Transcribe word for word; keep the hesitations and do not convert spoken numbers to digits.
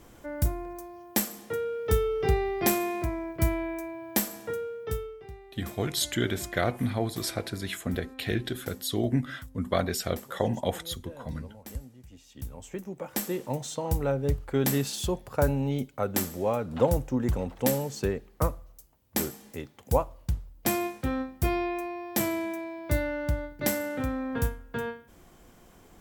Die Holztür des Gartenhauses hatte sich von der Kälte verzogen und war deshalb kaum aufzubekommen. Ensuite, vous partez ensemble avec les soprani à deux voix dans tous les cantons. C'est un, deux et trois.